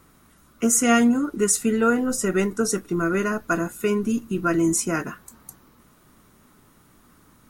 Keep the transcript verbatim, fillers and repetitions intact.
Ese año desfiló en los eventos de primavera para Fendi y Balenciaga.